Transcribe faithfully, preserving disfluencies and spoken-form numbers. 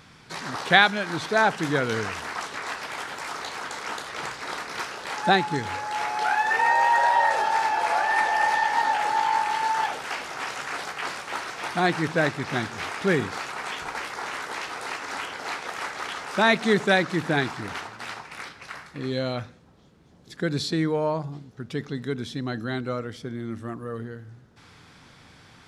the cabinet and the staff together here. Thank you. Thank you, thank you, thank you. Please. Thank you, thank you, thank you. The, uh, it's good to see you all. Particularly good to see my granddaughter sitting in the front row here.